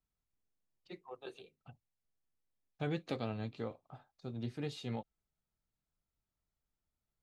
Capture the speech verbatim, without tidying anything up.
結構私、喋ったからね、今日。ちょっとリフレッシュも